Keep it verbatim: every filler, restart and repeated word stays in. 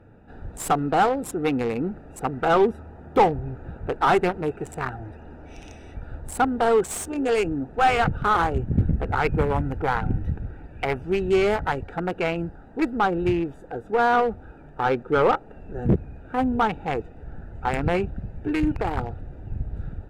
Some bells ringing, some bells dong, but I don't make a sound. Some bells swinging way up high, but I go on the ground. Every year I come again with my leaves as well. I grow up, then hang my head. I am a bluebell.